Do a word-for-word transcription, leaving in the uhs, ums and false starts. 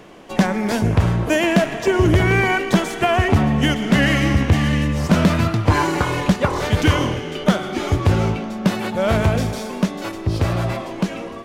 And they let you here to stay, you leave. Yes, you do. Uh, uh,